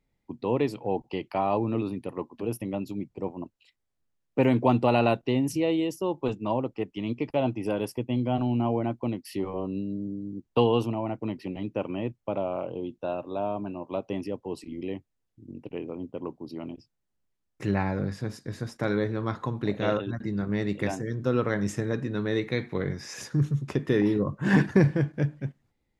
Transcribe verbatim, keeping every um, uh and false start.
interlocutores o que cada uno de los interlocutores tengan su micrófono. Pero en cuanto a la latencia y esto, pues no, lo que tienen que garantizar es que tengan una buena conexión, todos una buena conexión a internet para evitar la menor latencia posible entre esas interlocuciones. Claro, eso es, eso es tal vez lo más complicado en El, Latinoamérica. Ese eran, evento lo organicé en Latinoamérica y pues, ¿qué te digo?